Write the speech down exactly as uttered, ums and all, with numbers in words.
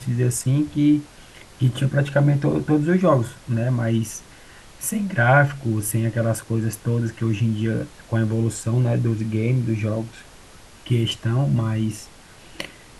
dizer assim, que, que tinha praticamente to- todos os jogos, né? Mas sem gráfico, sem aquelas coisas todas que hoje em dia, com a evolução, né, dos games, dos jogos que estão, mas